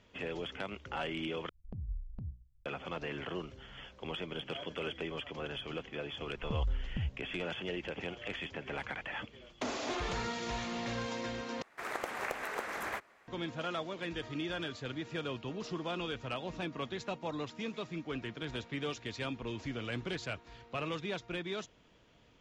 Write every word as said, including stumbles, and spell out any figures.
de Huesca hay obras en la zona del Run. Como siempre en estos puntos les pedimos que moderen su velocidad y sobre todo que sigan la señalización existente en la carretera. Comenzará la huelga indefinida en el servicio de autobús urbano de Zaragoza en protesta por los ciento cincuenta y tres despidos que se han producido en la empresa. Para los días previos